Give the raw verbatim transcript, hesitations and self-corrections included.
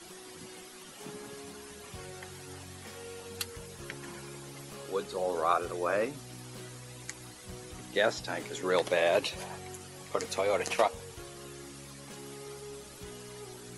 Wood's all rotted away. The gas tank is real bad for the Toyota truck.